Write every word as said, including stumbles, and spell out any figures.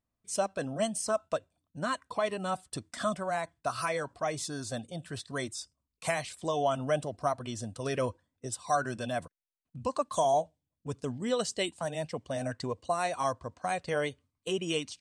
up and rents up, but not quite enough to counteract the higher prices and interest rates. Cash flow on rental properties in Toledo is harder than ever. Book a call with the Real Estate Financial Planner to apply our proprietary eighty-eight